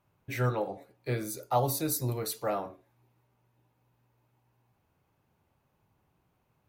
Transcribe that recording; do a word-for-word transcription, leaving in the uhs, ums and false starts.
The journal is Alcestis Lewis Brown.